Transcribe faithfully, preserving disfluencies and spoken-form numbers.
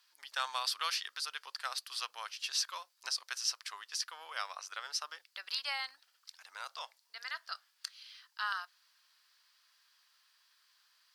Vítám vás u další epizody podcastu Zabohač Česko. Dnes opět se Sabčou Vítězkovou, já vás zdravím, Sabi. Dobrý den. A jdeme na to. Jdeme na to. A